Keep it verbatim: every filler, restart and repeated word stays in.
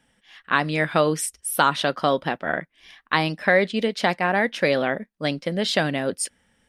I'm your host, Sasha Culpepper. I encourage you to check out our trailer, linked in the show notes,